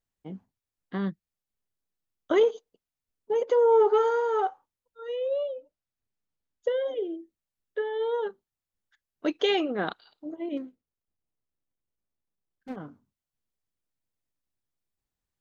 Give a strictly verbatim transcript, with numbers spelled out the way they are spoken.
อ่ะเอ้ยไม่ถูกอ่ะเฮ้ยใช่เออไม่เก่งอ่ะไม่ค่ะ